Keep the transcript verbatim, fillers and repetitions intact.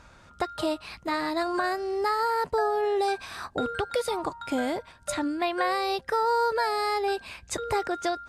어떻게 나랑 만나볼래? 어떻게 생각해? 잔말 말고 말해. 좋다고 좋다고